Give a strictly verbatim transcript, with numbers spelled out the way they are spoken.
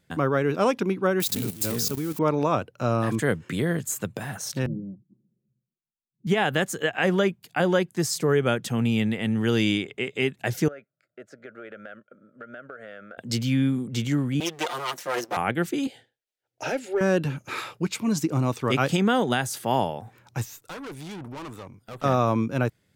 my writers. I like to meet writers too, you know, too. So we would go out a lot. Um, After a beer, it's the best. And, yeah, that's I like I like this story about Tony, and and really it, it I feel like it's a good way to mem- remember him. Did you did you read the unauthorized biography? I've read which one is the unauthorized? It came out last fall. I th- I reviewed one of them. Okay. Um, and I